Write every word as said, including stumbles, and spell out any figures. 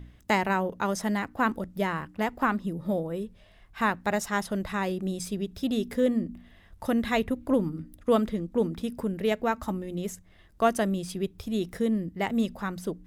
แต่เราเอาชนะความอดอยากและความหิวโหยหากประชาชนไทยมีชีวิตที่ดีขึ้นคนไทยทุกกลุ่มรวมถึงกลุ่มที่คุณเรียกว่าคอมมิวนิสต์ก็จะมีชีวิตที่ดีขึ้นและมีความสุข